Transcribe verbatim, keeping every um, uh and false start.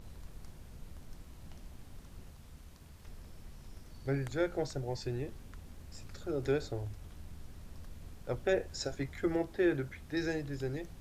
Bah, j'ai déjà commencé à me renseigner. C'est très intéressant. Après, ça fait que monter depuis des années et des années.